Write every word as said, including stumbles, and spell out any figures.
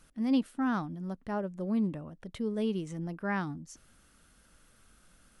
and then he frowned and looked out of the window at the two ladies in the grounds.